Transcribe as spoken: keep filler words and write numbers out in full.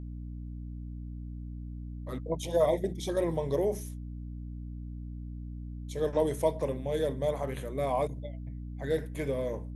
هل هو شجر عارف انت شجر المنجروف؟ الشجر اللي هو بيفلتر الميه المالحه بيخليها عذبه، حاجات كده اه.